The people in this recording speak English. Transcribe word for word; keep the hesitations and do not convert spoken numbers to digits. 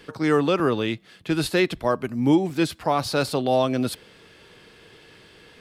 or literally, to the State Department, move this process along in the